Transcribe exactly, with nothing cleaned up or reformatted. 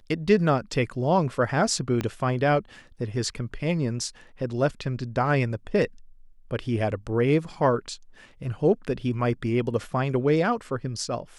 It did not take long for Hassebu to find out that his companions had left him to die in the pit, but he had a brave heart and hoped that he might be able to find a way out for himself.